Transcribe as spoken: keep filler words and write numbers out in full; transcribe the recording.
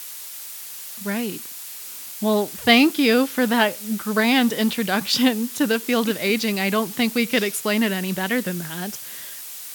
Right. Well, thank you for that grand introduction to the field of aging. I don't think we could explain it any better than that.